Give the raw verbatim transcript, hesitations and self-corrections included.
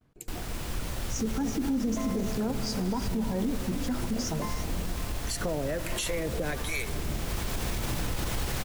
Ses principaux instigateurs sont Marc Aurèle et Pierre Coursins. It's called every chance I get.